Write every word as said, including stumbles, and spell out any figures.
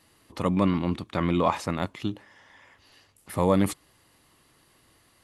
اتربى ان مامته بتعمل له احسن اكل، فهو نفسه